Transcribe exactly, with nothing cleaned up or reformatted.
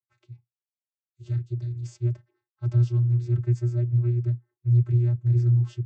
Яркий дальний свет, отраженный в зеркальце заднего вида, неприятно резанувший